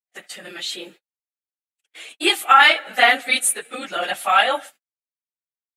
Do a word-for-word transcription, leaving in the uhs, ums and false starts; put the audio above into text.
to the machine. If I then read the bootloader file,